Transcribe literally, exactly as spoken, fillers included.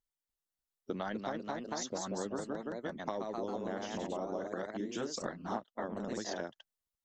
The nine point nine Swan River and Pau National Wildlife Refuges are not permanently staffed.